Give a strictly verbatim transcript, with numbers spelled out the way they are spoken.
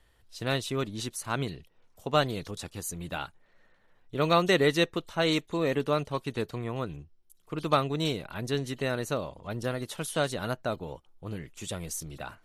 지난 시월 이십삼일 코바니에 도착했습니다. 이런 가운데 레제프 타이프 에르도안 터키 대통령은 쿠르드 반군이 안전지대 안에서 완전하게 철수하지 않았다고 오늘 주장했습니다.